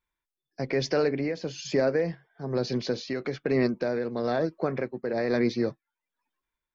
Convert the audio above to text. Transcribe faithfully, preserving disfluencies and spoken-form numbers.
Aquesta alegria s'associava amb la sensació que experimentava el malalt quan recuperava la visió.